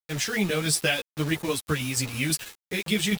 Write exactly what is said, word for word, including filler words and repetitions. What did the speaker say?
I'm sure you noticed that the recoil is pretty easy to use. It gives you